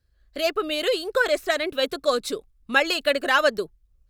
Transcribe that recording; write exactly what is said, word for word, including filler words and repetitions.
రేపు మీరు ఇంకో రెస్టారెంట్ వెతుక్కోవచ్చు. మళ్ళీ ఇక్కడికి రావద్దు.